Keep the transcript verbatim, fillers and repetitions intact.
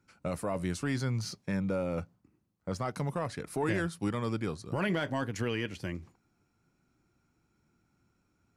uh, for obvious reasons, and uh, has not come across yet. Four yeah. years, we don't know the deals, though. Running back market's really interesting.